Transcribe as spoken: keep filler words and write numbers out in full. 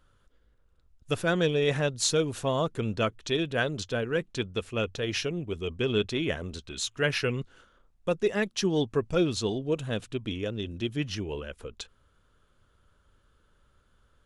The family had so far conducted and directed the flirtation with ability and discretion, but the actual proposal would have to be an individual effort.